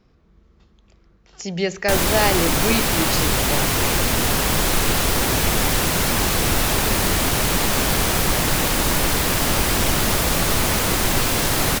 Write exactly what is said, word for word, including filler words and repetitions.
Тебе сказали выключиться.